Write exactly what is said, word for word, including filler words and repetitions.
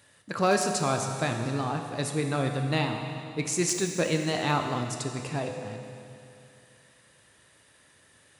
The closer ties of family life, as we know them now, existed but in their outlines to the caveman.